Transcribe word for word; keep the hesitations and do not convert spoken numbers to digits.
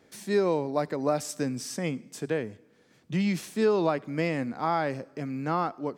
feel like a less than saint today? Do you feel like, man, I am not what